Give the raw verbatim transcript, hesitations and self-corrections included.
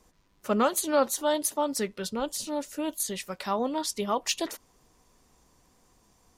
Von neunzehnhundertzweiundzwanzig bis neunzehnhundertvierzig war Kaunas die Hauptstadt.